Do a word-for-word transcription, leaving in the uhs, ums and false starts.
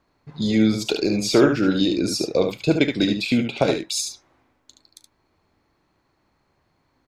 used in surgery is of typically two types.